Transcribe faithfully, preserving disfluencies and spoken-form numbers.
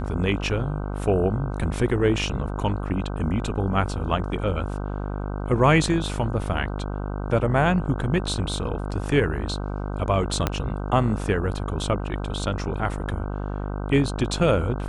the nature, form, configuration of concrete, immutable matter like the earth, arises from the fact that a man who commits himself to theories about such an untheoretical subject as Central Africa is deterred